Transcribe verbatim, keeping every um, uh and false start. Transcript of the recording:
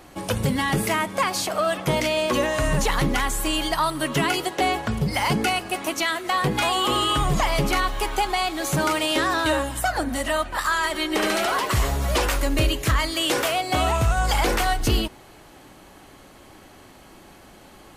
इतना ज्यादा शोर करे जाना सी लॉन्ग ड्राइव ते लेके किथे जाना नहीं ते जा किथे मैनू सोनिया समुंदरों पार नू एक मेरी खाली दे ले ले दो जी